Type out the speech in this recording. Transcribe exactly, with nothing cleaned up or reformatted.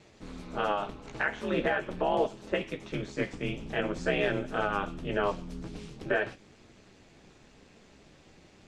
uh, actually had the balls to take it two sixty and was saying, uh, you know, that